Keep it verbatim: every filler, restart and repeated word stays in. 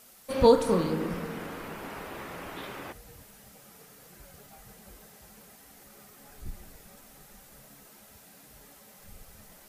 portfolio.